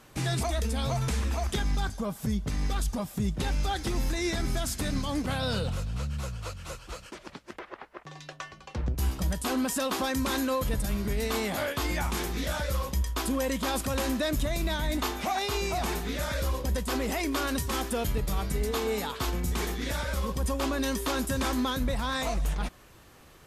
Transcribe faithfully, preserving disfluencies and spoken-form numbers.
Get out, get back, Gruffy, bash Gruffy, get back, you flea-infested mongrel. Gonna tell myself I man no get angry. Hey, yeah, two eighty cows calling them K nine. Hey, but they tell me, hey man, start up the party. You put a woman in front and a man behind.